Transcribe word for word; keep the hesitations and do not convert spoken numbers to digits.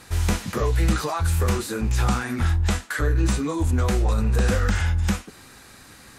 Broken clocks, frozen time, curtains move, no one there.